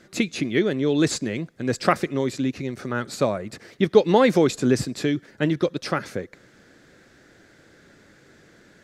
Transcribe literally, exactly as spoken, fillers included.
teaching you and you're listening and there's traffic noise leaking in from outside, you've got my voice to listen to and you've got the traffic.